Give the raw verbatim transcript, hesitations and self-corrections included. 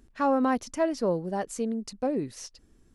How am I to tell it all without seeming to boast?